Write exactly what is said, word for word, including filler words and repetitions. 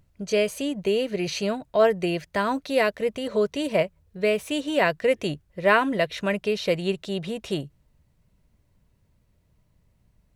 जैसी देव ऋषियों और देवताओं की आकृति होती है, वैसी ही आकृति राम लक्ष्मण के शरीर की भी थी।